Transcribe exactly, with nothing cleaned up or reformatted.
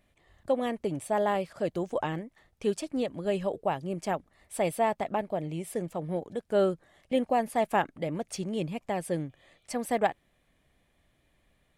Công an tỉnh Gia Lai khởi tố vụ án thiếu trách nhiệm gây hậu quả nghiêm trọng xảy ra tại Ban Quản lý rừng phòng hộ Đức Cơ liên quan sai phạm để mất chín nghìn héc ta rừng trong giai đoạn